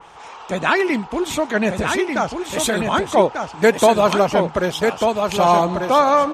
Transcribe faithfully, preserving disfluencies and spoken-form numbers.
Te da el impulso que necesitas. Es el banco de todas las empresas. Santander.